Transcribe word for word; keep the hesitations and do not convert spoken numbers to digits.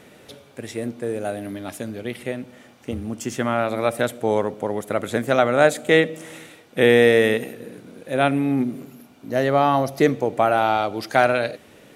Presidente de la denominación de origen. En fin, muchísimas gracias por, por vuestra presencia. La verdad es que eh, eran, ya llevábamos tiempo para buscar